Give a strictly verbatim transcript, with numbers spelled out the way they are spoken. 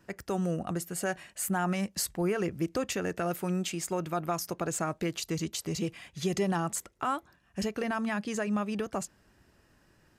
K tomu, abyste se s námi spojili, vytočili telefonní číslo dva dva jedna pět pět čtyři čtyři jedenáct a řekli nám nějaký zajímavý dotaz.